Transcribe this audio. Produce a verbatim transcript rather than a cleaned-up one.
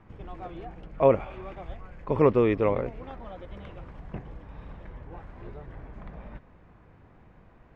Que no cabía. Ahora. Cógelo todo y te lo hagas.